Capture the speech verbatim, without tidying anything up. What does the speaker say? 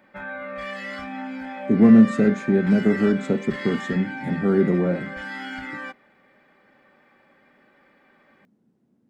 The woman said she had never heard such a person and hurried away.